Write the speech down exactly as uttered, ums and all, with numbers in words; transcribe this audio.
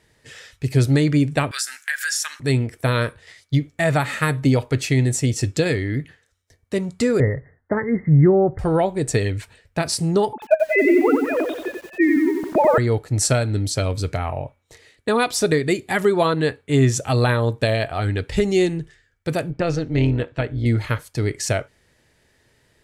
because maybe that wasn't ever something that you ever had the opportunity to do, then do it. That is your prerogative. That's not or concern themselves about. Now, absolutely, everyone is allowed their own opinion, but that doesn't mean that you have to accept